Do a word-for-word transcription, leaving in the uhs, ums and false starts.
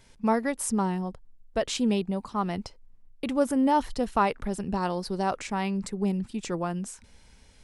Margaret smiled, but she made no comment. It was enough to fight present battles without trying to win future ones.